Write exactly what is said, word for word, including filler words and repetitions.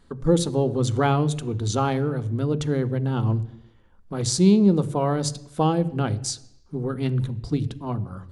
for Percival was roused to a desire of military renown by seeing in the forest five knights who were in complete armor.